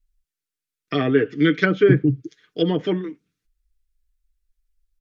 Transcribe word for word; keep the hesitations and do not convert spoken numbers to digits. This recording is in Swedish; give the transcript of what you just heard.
Härligt. Nu kanske, om man får